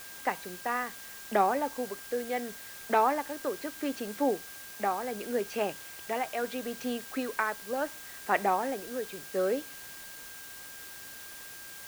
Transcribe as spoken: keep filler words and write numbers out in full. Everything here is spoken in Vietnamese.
cả chúng ta, đó là khu vực tư nhân, đó là các tổ chức phi chính phủ, đó là những người trẻ, đó là L G B T Q I plus, và đó là những người chuyển giới.